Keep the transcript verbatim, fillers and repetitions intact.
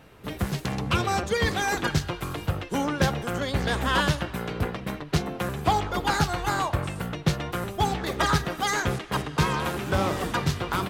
I'm a dreamer who left the dream behind. Hope it wasn't lost, won't be hard to find. Love, I'm